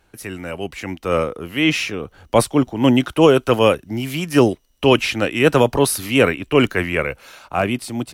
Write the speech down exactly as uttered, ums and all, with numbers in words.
В общем-то, вещь, поскольку, ну, никто этого не видел точно, и это вопрос веры, и только веры. А ведь